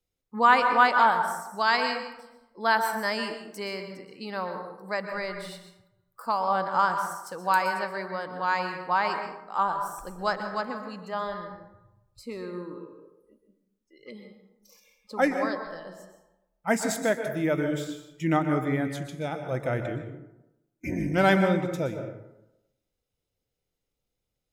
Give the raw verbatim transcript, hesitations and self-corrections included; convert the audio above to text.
Why why us? Why last night did, you know, Redbridge call on us to, why is everyone, why why us? Like, what what have we done to to I, warrant this? I suspect the others do not know the answer to that like I do. And I'm willing to tell you.